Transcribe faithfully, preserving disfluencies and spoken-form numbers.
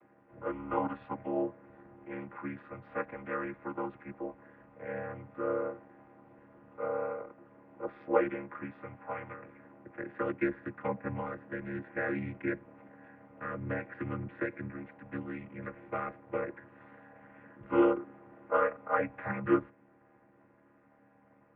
a noticeable increase in secondary for those people, and uh, uh, a slight increase in primary. Okay, so I guess the compromise then is how you get uh, maximum secondary stability in a fast bite. So I, I kind of